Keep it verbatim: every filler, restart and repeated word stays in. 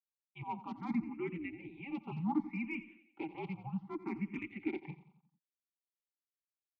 இவன் கண்ணாடி முன்னாடி நின்று ஈரத்தை மூணு சீவி கண்ணாடி முழுசா தண்ணி தெளிச்சு கிடக்கு.